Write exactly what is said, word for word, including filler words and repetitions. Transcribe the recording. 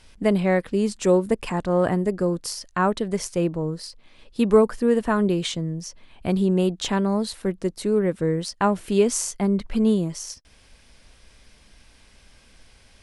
Then Heracles drove the cattle and the goats out of the stables. He broke through the foundations, and he made channels for the two rivers, Alpheus and Peneus.